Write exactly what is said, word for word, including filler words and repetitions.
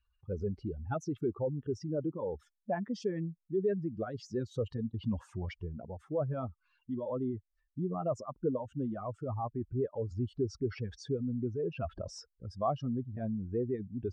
präsentieren. Herzlich willkommen, Christina Dückauf. Dankeschön. Wir werden Sie gleich selbstverständlich noch vorstellen. Aber vorher, lieber Olli, wie war das abgelaufene Jahr für H P P aus Sicht des geschäftsführenden Gesellschafters? Das war schon wirklich ein sehr, sehr gutes